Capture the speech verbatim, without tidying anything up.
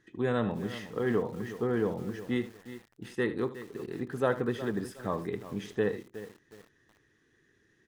Uyanamamış, öyle olmuş, böyle olmuş. Bir işte yok bir kız arkadaşıyla birisi kavga etmiş de